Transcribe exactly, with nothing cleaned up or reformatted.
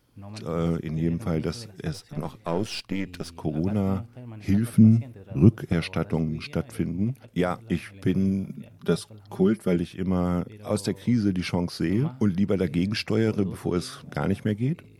äh, in jedem Fall, dass es noch aussteht, dass Corona-Hilfen, Rückerstattungen stattfinden. Ja, ich bin das Kult, weil ich immer aus der Krise die Chance sehe und lieber dagegen steuere, bevor es gar nicht mehr geht.